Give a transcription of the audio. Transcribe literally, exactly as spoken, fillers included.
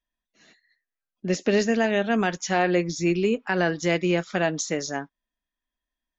Després de la guerra marxà a l'exili a l'Algèria francesa.